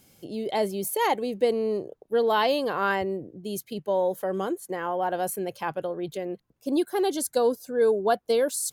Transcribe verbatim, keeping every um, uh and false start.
You, as you said, we've been relying on these people for months now, a lot of us in the capital region. Can you kind of just go through what their